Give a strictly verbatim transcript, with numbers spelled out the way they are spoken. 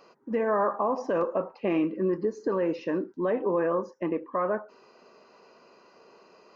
There are also obtained in the distillation light oils and a product.